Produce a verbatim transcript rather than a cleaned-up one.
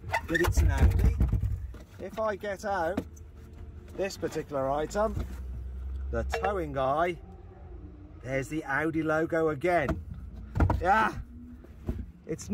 but it's handy. If I get out this particular item, the towing guy, there's the Audi logo again. Yeah, it's